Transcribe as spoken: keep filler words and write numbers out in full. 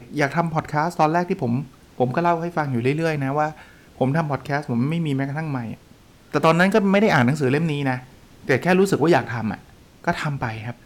อยากทำพอดแคสต์ตอนแรกที่ผมผมก็เล่าให้ฟังอยู่เรื่อยๆนะว่าผมทำพอดแคสต์ผมไม่มีแม้กระทั่งไมค์แต่ตอนนั้นก็ไม่ได้อ่านหนังสือเล่มนี้นะแต่แค่รู้สึกว่าอยากทำอ่ะก็ทำไปครับ